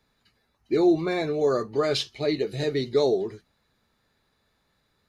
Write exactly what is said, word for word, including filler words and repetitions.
The old man wore a breastplate of heavy gold.